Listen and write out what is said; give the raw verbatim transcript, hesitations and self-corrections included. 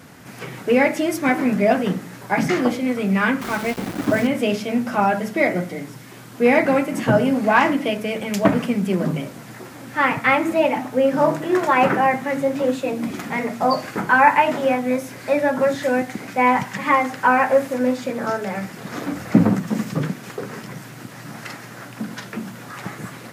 We are Team Smart from Grade League. Our solution is a non-profit organization called the Spirit Lifters. We are going to tell you why we picked it and what we can do with it. Hi, I'm Zeta. We hope you like our presentation, and oh, our idea this is a brochure that has our information on there.